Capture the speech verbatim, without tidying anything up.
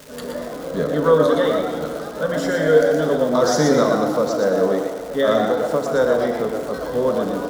Yeah. You rose again. Let me show you another one. I've seen that on the first day of the week. Yeah. Um, but the first day of the week of, of cording